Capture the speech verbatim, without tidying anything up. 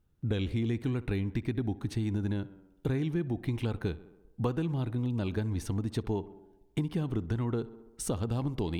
ഡൽഹിയിലേക്കുള്ള train ticket book ചെയ്യുന്നതിന് railway booking clerk ബദൽ മാർഗങ്ങൾ നൽകാൻ വിസമ്മതിച്ചപ്പോൾ എനിക്ക് ആ വൃദ്ധനോട് സഹതാപം തോന്നി.